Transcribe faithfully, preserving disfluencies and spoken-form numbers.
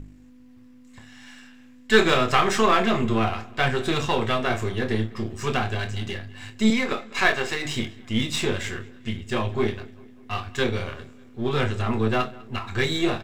这个咱们说完这么多啊，但是最后张大夫也得嘱咐大家几点。第一个 P E T C T 的确是比较贵的啊，这个无论是咱们国家哪个医院